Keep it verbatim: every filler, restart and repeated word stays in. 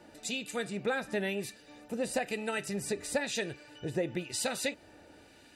T twenty Blastinings for the second night in succession as they beat Sussex